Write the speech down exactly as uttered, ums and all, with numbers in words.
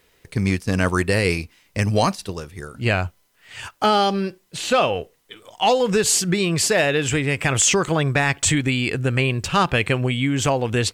commutes in every day and wants to live here. Yeah. Um, so all of this being said, as we kind of circling back to the, the main topic, and we use all of this